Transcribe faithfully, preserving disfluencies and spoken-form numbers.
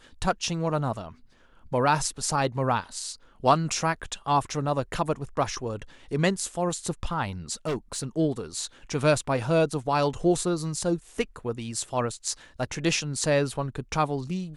touching one another, morass beside morass, one tract after another covered with brushwood, immense forests of pines, oaks, and alders, traversed by herds of wild horses, and so thick were these forests that tradition says one could travel leagues